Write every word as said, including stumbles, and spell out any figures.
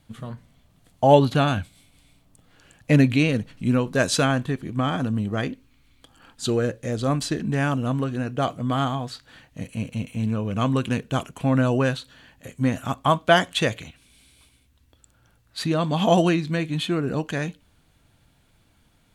from? All the time. And again, you know, that scientific mind of me, right? So as I'm sitting down and I'm looking at Doctor Miles, and, and, and you know, and I'm looking at Doctor Cornel West, man, I, I'm fact checking. See, I'm always making sure that, okay,